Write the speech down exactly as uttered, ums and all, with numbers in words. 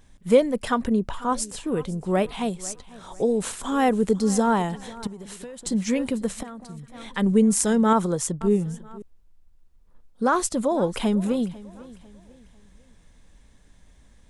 Then the company passed through it in great haste, all fired with a desire to be the first to drink of the fountain and win so marvellous a boon. Last of all came Veen.